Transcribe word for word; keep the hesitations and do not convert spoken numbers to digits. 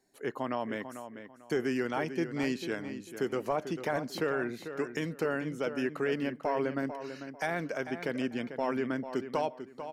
Economics, to the United Nations, to the Vatican Church, to interns at the Ukrainian Parliament and at the Canadian Parliament, to top